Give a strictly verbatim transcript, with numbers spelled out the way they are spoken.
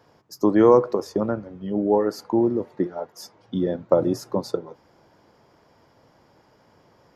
Estudió actuación en el New World School of the Arts y en Paris Conservatoire.